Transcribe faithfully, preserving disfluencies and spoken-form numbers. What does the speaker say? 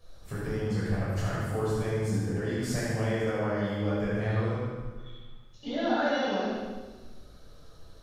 for things or kind of trying to force things? Are you the same way? Is that why you let them handle it? Yeah, I am, man.